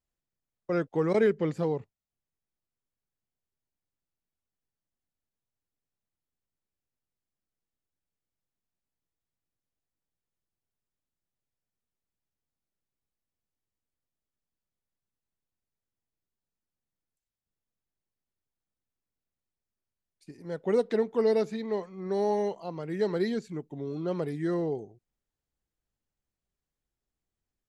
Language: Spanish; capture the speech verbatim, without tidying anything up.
Por el color y por el sabor. Sí, me acuerdo que era un color así, no, no amarillo, amarillo, sino como un amarillo.